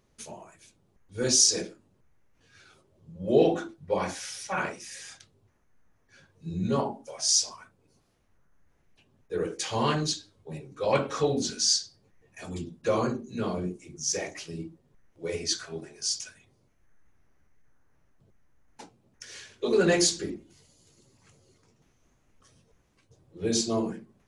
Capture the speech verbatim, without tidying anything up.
five. Verse seven. Walk by faith, not by sight. There are times when God calls us and we don't know exactly where he's calling us to. Look at the next bit. Verse nine.